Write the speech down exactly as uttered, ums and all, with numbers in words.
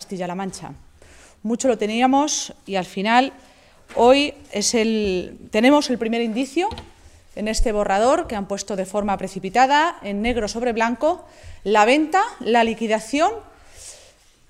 Castilla-La Mancha. Mucho lo teníamos y al final hoy es el, tenemos el primer indicio en este borrador que han puesto de forma precipitada, en negro sobre blanco, la venta, la liquidación